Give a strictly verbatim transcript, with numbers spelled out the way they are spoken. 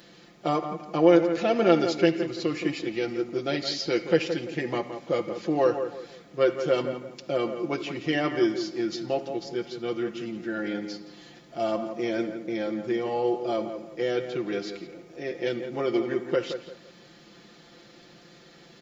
Uh, I wanted to comment on the strength of association again. The, the nice uh, question came up uh, before, but um, um, what you have is, is multiple S N Ps and other gene variants, um, and, and they all um, add to risk. And one of the real questions